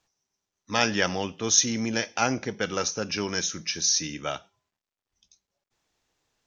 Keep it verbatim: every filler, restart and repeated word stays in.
Maglia molto simile anche per la stagione successiva.